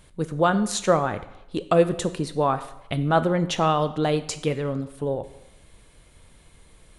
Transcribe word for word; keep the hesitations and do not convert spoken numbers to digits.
With one stride, he overtook his wife, and mother and child laid together on the floor.